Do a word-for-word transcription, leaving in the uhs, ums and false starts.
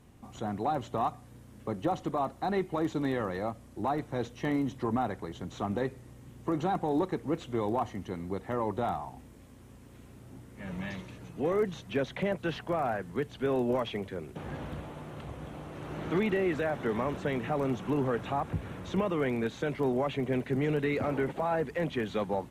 and livestock, but just about any place in the area, life has changed dramatically since Sunday. For example, look at Ritzville, Washington, with Harold Dow. Yeah, man. Words just can't describe Ritzville, Washington. Three days after Mount Saint Helens blew her top, smothering this central Washington community under five inches of volcanic